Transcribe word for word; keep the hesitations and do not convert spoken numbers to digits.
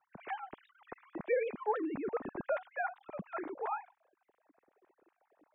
Very important that you look at the dust caps, and I'll tell you why.